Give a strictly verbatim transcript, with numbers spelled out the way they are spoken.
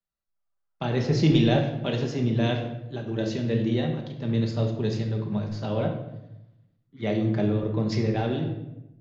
Parece similar, parece similar la duración del día. Aquí también está oscureciendo como es ahora y hay un calor considerable.